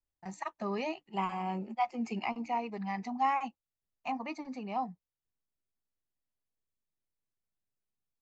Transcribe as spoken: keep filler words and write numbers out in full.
À, sắp tới ấy là ra chương trình Anh trai vượt ngàn chông gai. Em có biết chương trình đấy không?